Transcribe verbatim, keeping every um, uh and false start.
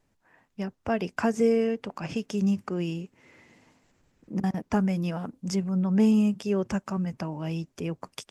やっぱり風邪とかひきにくいなためには自分の免疫を高めた方がいいってよく聞